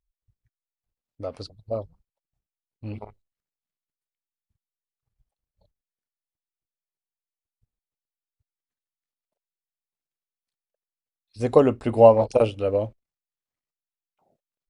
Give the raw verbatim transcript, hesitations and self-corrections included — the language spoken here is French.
Bah, parce que là, hmm. C'est quoi le plus gros avantage de là-bas?